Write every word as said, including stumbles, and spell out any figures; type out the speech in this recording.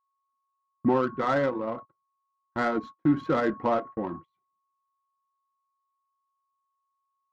More Dialog has two side platforms.